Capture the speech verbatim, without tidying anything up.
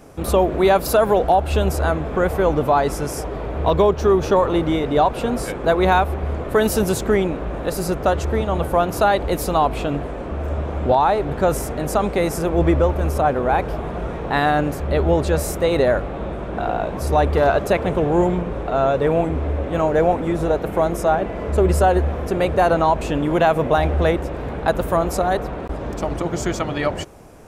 So we have several options and peripheral devices. I'll go through shortly the, the options okay. that we have. For instance, the screen. This is a touch screen on the front side. It's an option. Why? Because in some cases it will be built inside a rack and it will just stay there. Uh, it's like a, a technical room. Uh, they won't, you know, they won't use it at the front side. So we decided to make that an option. You would have a blank plate at the front side. Tom, talk us through some of the options.